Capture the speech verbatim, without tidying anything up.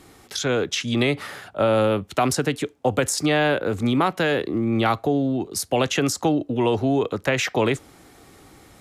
Číny. Ptám se teď obecně, vnímáte nějakou společenskou úlohu té školy?